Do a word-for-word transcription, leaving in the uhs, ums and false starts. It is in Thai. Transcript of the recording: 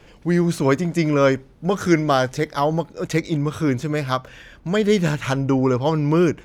วิวสวยจริงๆเลยเมื่อคืนมาเช็คเอาท์เช็คอินเมื่อคืนใช่ไหมครับไม่ได้ทันดูเลยเพราะมันมืด